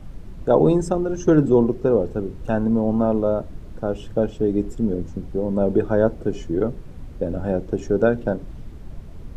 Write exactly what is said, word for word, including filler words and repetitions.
Ya o insanların şöyle zorlukları var tabii. Kendimi onlarla karşı karşıya getirmiyorum çünkü onlar bir hayat taşıyor. Yani hayat taşıyor derken